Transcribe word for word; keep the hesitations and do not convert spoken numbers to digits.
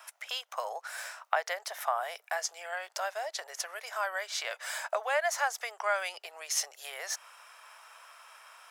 people identify as neurodivergent. It's a really high ratio. Awareness has been growing in recent years.